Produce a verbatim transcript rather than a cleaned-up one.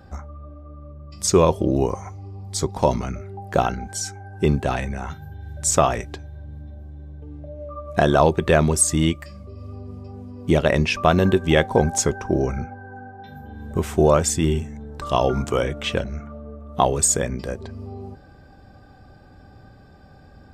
zur Ruhe zu kommen, ganz in deiner Zeit. Erlaube der Musik, ihre entspannende Wirkung zu tun, bevor sie Traumwölkchen aussendet.